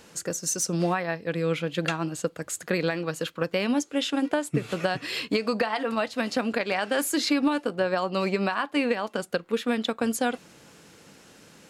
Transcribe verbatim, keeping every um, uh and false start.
viskas susisumuoja ir jau, žodžiu, gaunasi toks tikrai lengvas išprotėjimas prieš šventes, tai tada, jeigu galima, atšvenčiam Kalėdas su šeima, tada vėl nauji metai, vėl tas tarpušvenčio koncertas.